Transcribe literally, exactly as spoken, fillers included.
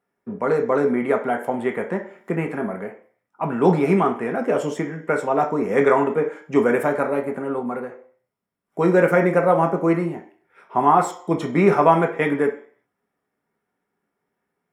بڑے بڑے media plate forms یہ کہتے ہیں کہ نہیں اتنے مر گئے. اب لوگ یہی مانتے ہیں نا کہ ایسوسیٹڈ پریس والا کوئی ہے گراؤنڈ پہ جو ویریفائی کر رہا ہے کہ اتنے لوگ مر گئے. کوئی ویریفائی نہیں کر رہا, وہاں پہ کوئی نہیں ہے. حماس کچھ بھی ہوا میں پھینک دے